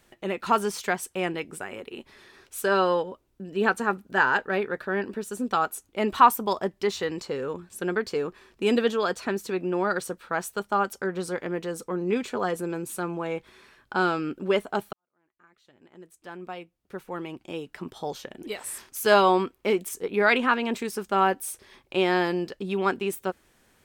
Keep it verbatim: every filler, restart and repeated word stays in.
and it causes stress and anxiety. So you have to have that, right? Recurrent and persistent thoughts. And possible addition to, so number two, the individual attempts to ignore or suppress the thoughts, urges, or images, or neutralize them in some way um, with a thought or an action. And it's done by performing a compulsion. Yes. So it's, you're already having intrusive thoughts, and you want these th-